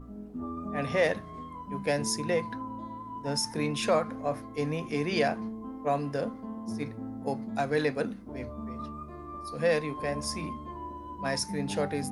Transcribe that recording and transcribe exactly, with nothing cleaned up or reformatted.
And here you can select the screenshot of any area from the available web page. So here you can see my screenshot is